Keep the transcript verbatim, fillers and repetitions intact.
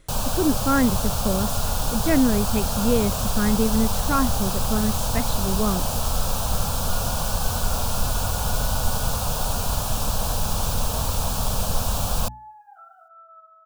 I couldn't find it, of course. It generally takes years to find even a trifle that one especially wants.